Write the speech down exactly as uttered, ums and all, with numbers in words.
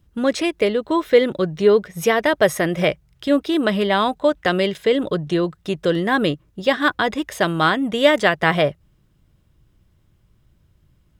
मुझे तेलुगु फ़िल्म उद्योग ज़्यादा पसंद है क्योंकि महिलाओं को तमिल फ़िल्म उद्योग की तुलना में यहाँ अधिक सम्मान दिया जाता है।